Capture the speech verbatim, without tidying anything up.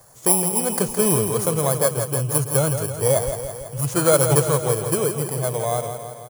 So even Cthulhu or something like that that's been just done to death, if you figure out a different way to do it, you can have a lot of